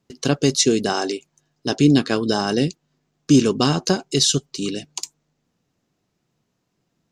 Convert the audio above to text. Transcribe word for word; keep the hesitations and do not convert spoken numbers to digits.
trapezoidali, la pinna caudale bilobata e sottile.